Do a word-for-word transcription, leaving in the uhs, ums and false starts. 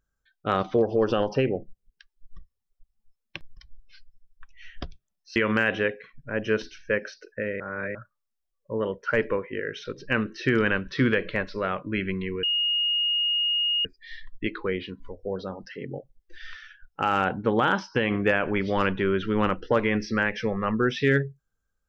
uh, for horizontal table. See, magic, I just fixed a, a little typo here. So it's M two and M two that cancel out, leaving you with the equation for horizontal table. Uh, the last thing that we want to do is we want to plug in some actual numbers here.